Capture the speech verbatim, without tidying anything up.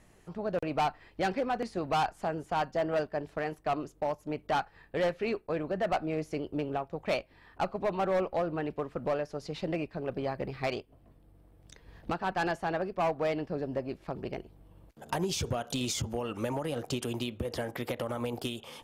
Tugadoriba, Yankhe Matisuba, Sansa General Conference cum Sports Meet, Referee Oirugadaba Musing Minglau Tokre, Akupa Marol All Manipur Football Association, the Kanglabiyagani Hari. Makatana Sanabaki Pau Buen and Tozam the Fangbigani. Anishuba T Subol Memorial T twenty Veteran Cricket Tournament की